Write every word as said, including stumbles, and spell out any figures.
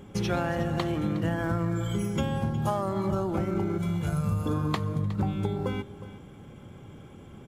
Driving down on the window.